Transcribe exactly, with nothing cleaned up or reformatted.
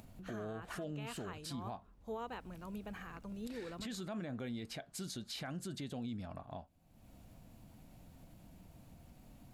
国封锁计划。เพราะว่าแบบเหมือนเรามีปัญหาตรงนี้อยู่แล้ว其实他们两个人也支持强制接种疫苗了哦。